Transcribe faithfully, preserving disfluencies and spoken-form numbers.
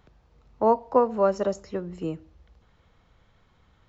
окко возраст любви